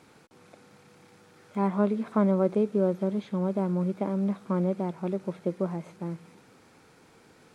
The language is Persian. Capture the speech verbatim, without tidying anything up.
در حالی که خانواده بی‌آزار شما در محیط امن خانه در حال گفتگو هستند.